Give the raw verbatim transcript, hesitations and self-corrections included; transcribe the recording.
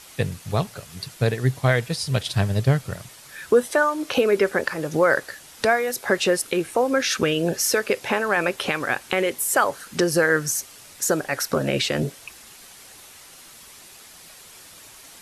been welcomed, but it required just as much time in the darkroom. With film came a different kind of work. Darius purchased a Fulmer Schwing circuit panoramic camera, and itself deserves some explanation.